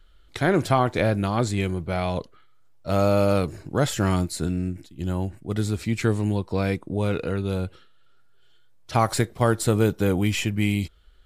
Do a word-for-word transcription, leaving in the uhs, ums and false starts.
kind of talked ad nauseum about uh, restaurants and, you know, what does the future of them look like? What are the toxic parts of it that we should be